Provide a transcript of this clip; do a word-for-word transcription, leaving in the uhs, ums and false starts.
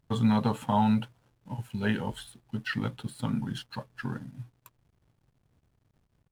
was another round of layoffs which led to some restructuring.